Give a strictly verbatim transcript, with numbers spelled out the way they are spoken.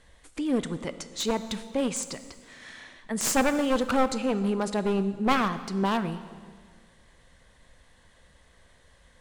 Feared with it, she had defaced it, and suddenly it occurred to him he must have been mad to marry.